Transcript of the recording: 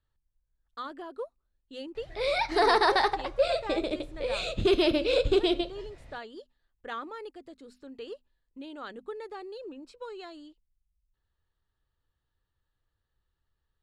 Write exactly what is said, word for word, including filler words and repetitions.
ఆగాగు, ఏంటి? స్థాయి, ప్రామాణికత చూస్తుంటే నేను అనుకున్నదాన్ని మించిపోయాయి.